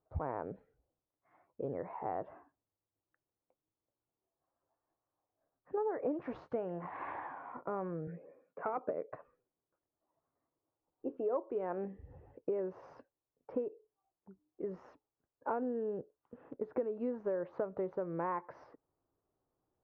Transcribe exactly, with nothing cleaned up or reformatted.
plan in your head. Another interesting um, topic. Ethiopian is ta- is un is going to use their seven thirty-seven Max